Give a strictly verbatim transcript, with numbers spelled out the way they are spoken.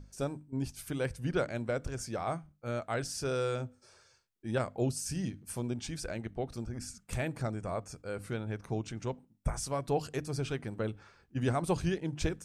dann nicht vielleicht wieder ein weiteres Jahr äh, als äh, ja, O C von den Chiefs eingebrockt und ist kein Kandidat äh, für einen Head-Coaching-Job. Das war doch etwas erschreckend, weil wir haben es auch hier im Chat